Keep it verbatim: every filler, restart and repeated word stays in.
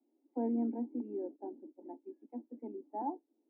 Fue bien recibido tanto por la crítica especializada